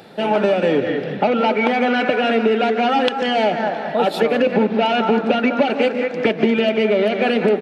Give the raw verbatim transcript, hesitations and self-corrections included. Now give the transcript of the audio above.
ਮੁੰਡਿਆਂ ਨੇ ਉਹ ਲੱਗ ਗਈਆਂ ਗੱਲਾਂ ਟਿਕਾਣੇ ਮੇਲਾ ਕਾਹਦਾ ਜਿੱਤਿਆ ਅੱਜ ਕਹਿੰਦੇ ਬੂਟਾਂ ਬੂਟਾਂ ਦੀ ਭਰ ਕੇ ਗੱਡੀ ਲੈ ਕੇ ਗਏ ਆ ਘਰੇ।